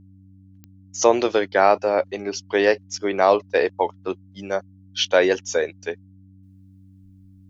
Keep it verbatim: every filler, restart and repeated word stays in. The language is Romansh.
Sonda vargada ein ils projects Ruinalta e Portalpina stai el center.